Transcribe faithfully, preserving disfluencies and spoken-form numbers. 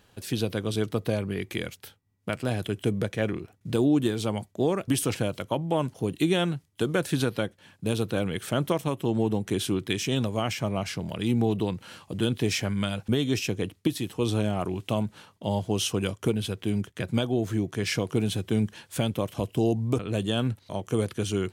Fizetek azért a termékért, mert lehet, hogy többe kerül. De úgy érzem akkor, biztos lehetek abban, hogy igen, többet fizetek, de ez a termék fenntartható módon készült, és én a vásárlásommal, így módon, a döntésemmel mégiscsak egy picit hozzájárultam ahhoz, hogy a környezetünket megóvjuk, és a környezetünk fenntarthatóbb legyen a következő